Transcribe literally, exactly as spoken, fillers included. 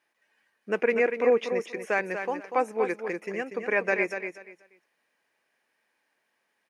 Например, прочный специальный фонд позволит континенту преодолеть